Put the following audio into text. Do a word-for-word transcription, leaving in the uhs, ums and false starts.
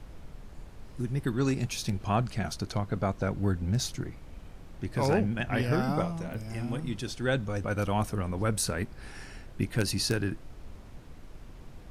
It would make a really interesting podcast to talk about that word mystery, because oh, I, I yeah, heard about that yeah. in what you just read by, by that author on the website, because he said it